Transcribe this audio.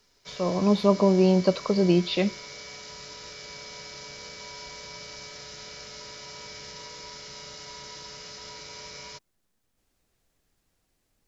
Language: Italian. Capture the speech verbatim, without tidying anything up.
So, non sono convinta, tu cosa dici?